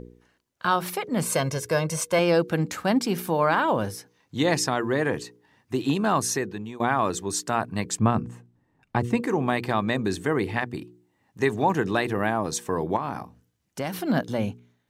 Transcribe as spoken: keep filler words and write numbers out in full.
Our fitness centre's going to stay open twenty-four hours. Yes, I read it. The email said the new hours will start next month. I think it'll make our members very happy. They've wanted later hours for a while. Definitely.